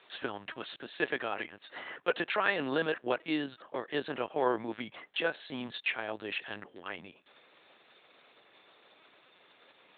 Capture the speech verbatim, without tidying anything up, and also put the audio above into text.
film to a specific audience, but to try and limit what is or isn't a horror movie just seems childish and whiny.